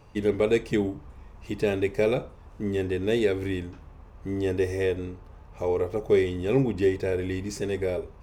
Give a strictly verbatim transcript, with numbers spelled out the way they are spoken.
ina mbaɗa kew hitande kala ñande nayi avril ñande hen hawrata koye ñalngu jeytare leydi Sénégal